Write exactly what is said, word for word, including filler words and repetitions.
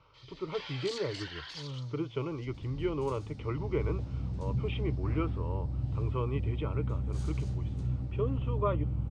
투표를 할 수 있겠냐 이거죠. 음. 그래서 저는 이거 김기현 의원한테 결국에는 어, 표심이 몰려서 당선이 되지 않을까 저는 그렇게 보고 있습니다. 변수가